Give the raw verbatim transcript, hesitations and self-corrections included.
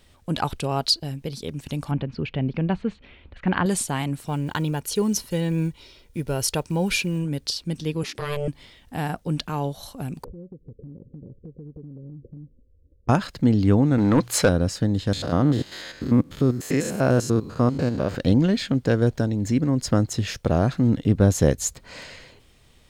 Und auch dort äh, bin ich eben für den Content zuständig. Und das ist, das kann alles sein, von Animationsfilmen über Stop-Motion mit, mit Legosteinen äh, und auch ähm, acht Millionen Nutzer, das finde ich erstaunlich. Das ist also Content auf Englisch und der wird dann in siebenundzwanzig Sprachen übersetzt.